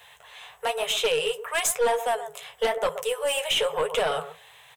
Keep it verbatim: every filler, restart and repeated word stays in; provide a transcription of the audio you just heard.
mà nhạc sĩ Chris Latham là tổng chỉ huy với sự hỗ trợ.